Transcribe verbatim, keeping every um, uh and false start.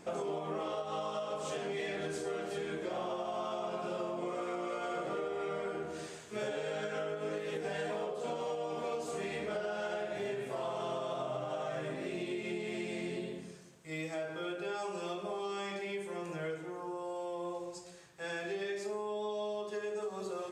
Corruption gives birth to God the Word. Verily Theotokos we magnify thee. He had put down the mighty from their thrones, and exalted those of